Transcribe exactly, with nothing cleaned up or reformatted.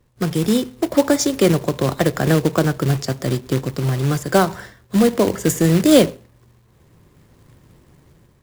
まあ、下痢も交感神経のことはあるかな、動かなくなっちゃったりっていうこともありますが、もう一歩進んで、